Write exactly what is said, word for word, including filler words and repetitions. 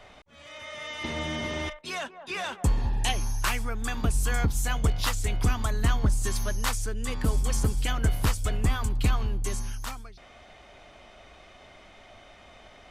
Yeah, yeah. Hey, I remember syrup sandwiches and crime allowances. Finesse a nigga with some counterfeits, but now I'm counting this.